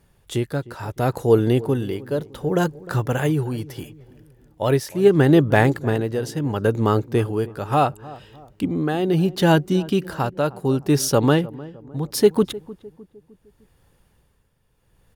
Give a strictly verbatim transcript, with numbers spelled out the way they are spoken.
बच्चे का खाता खोलने को लेकर थोड़ा घबराई हुई थी और इसलिए मैंने बैंक मैनेजर से मदद माँगते हुए कहा कि मैं नहीं चाहती कि खाता खोलते समय मुझसे कुछ